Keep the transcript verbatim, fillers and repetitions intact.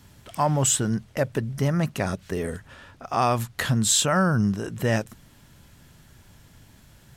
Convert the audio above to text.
almost an epidemic out there of concern that